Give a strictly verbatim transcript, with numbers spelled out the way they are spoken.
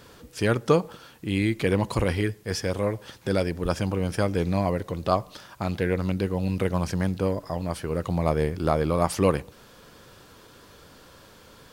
cierto y queremos corregir ese error de la Diputación Provincial de no haber contado anteriormente con un reconocimiento a una figura como la de, la de Lola Flores.